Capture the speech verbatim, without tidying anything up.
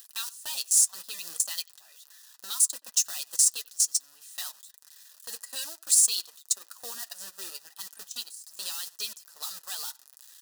Our face, on hearing this anecdote, must have betrayed the scepticism we felt, for the Colonel proceeded to a corner of the room and produced the identical umbrella.